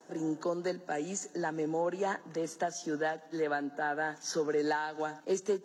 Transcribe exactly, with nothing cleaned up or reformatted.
rincón del país la memoria de esta ciudad levantada sobre el agua. Este